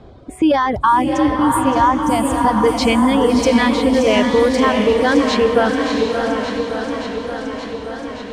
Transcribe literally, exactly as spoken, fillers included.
C R R T P C R tests at the Chennai International Airport have become cheaper.